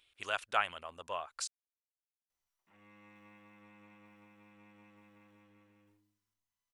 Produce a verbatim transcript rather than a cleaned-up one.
He left Diamond on the box.